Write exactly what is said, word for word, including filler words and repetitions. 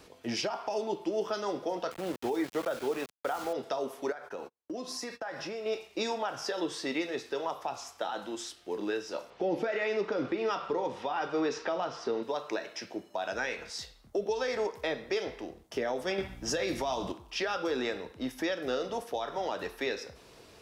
Já Paulo Turra não conta com dois jogadores para montar o Furacão. O Cittadini e o Marcelo Cirino estão afastados por lesão. Confere aí no campinho a provável escalação do Atlético Paranaense. O goleiro é Bento, Kelvin, Zé Ivaldo, Thiago Heleno e Fernando formam a defesa.